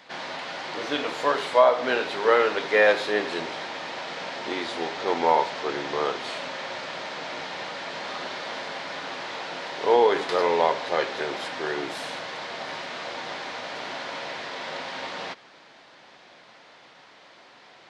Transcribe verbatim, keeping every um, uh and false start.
Within the first five minutes of running the gas engine, these will come off pretty much. Always got to lock tight them screws.